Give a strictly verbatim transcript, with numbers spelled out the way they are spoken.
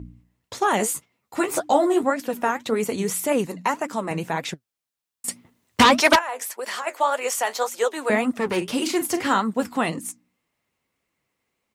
Plus, Quince only works with factories that use safe and ethical manufacturing. Pack your bags with high-quality essentials you'll be wearing for vacations to come with Quince.